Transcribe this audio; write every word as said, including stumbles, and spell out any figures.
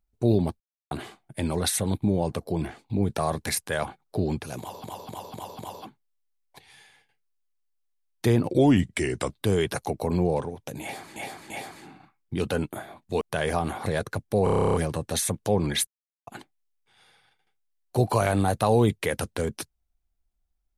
puhumatta en ole saanut muualta kuin muita artisteja kuuntelemalla. Tein oikeita töitä koko nuoruuteni, joten voitte ihan räjätkä pohjalta tässä ponnistaan. Koko ajan näitä oikeita töitä